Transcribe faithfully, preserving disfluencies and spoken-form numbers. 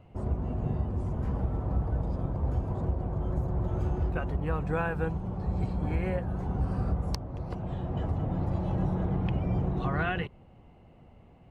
Got Danielle driving. Yeah. Alrighty.